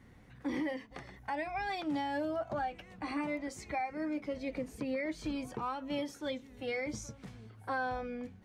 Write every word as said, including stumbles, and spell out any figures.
I don't really know like how to describe her because you can see her. She's obviously fierce. Um,